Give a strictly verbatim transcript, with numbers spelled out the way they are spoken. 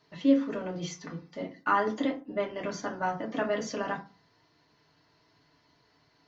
fotografie furono distrutte, altre vennero salvate attraverso la raccolta